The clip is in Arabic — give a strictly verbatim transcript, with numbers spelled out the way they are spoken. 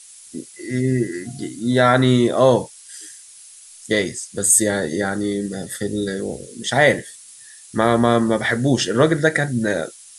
إيه، يعني اه جايز، بس يع- يعني ما في ال... مش عارف، ما ما ما بحبوش الراجل ده. كان